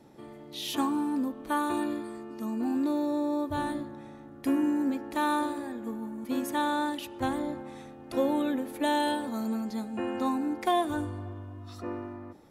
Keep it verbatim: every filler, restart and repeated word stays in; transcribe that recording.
Chant nopal dans mon ovale, tout métal au visage pâle, drôle de fleur, un indien dans mon cœur.